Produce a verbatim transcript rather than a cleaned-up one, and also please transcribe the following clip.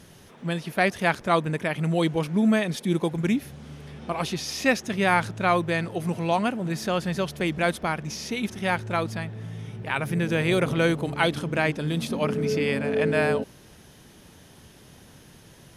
Op het moment dat je vijftig jaar getrouwd bent, dan krijg je een mooie bos bloemen en dan stuur ik ook een brief. Maar als je zestig jaar getrouwd bent of nog langer, want er zijn zelfs twee bruidsparen die zeventig jaar getrouwd zijn. Ja, dan vinden we het heel erg leuk om uitgebreid een lunch te organiseren. En, uh,